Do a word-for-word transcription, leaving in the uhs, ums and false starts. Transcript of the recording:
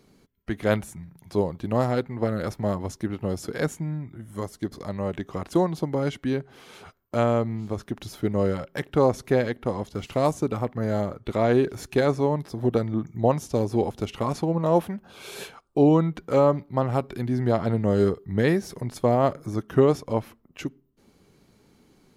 begrenzen. So, und die Neuheiten waren dann erstmal, was gibt es Neues zu essen, was gibt es an neue Dekorationen zum Beispiel, ähm, was gibt es für neue Actor, Scare-Actor auf der Straße. Da hat man ja drei Scare-Zones, wo dann Monster so auf der Straße rumlaufen. Und ähm, man hat in diesem Jahr eine neue Maze, und zwar The Curse of